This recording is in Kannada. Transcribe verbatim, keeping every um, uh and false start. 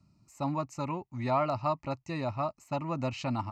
ಸಂವತ್ಸರೋ ವ್ಯಾಳಃ ಪ್ರತ್ಯಯಃ ಸರ್ವದರ್ಶನಃ